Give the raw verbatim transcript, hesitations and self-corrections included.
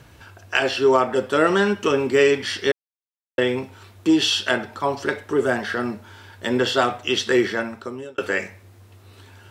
As you are determined to engage in peace and conflict prevention in the Southeast Asian community.